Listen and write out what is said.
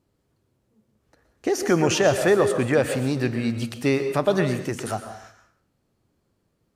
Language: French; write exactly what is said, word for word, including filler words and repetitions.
Qu'est-ce que Moshe a fait lorsque Dieu a fini de lui dicter, enfin pas de lui dicter, c'est ça.